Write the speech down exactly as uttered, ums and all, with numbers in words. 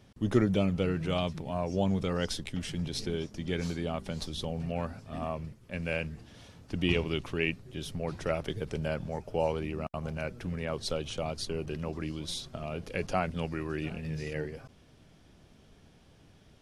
We could have done a better job, uh, one with our execution, just to, to get into the offensive zone more, um, and then to be able to create just more traffic at the net, more quality around the net. Too many outside shots there that nobody was, uh, at times nobody were even in the area.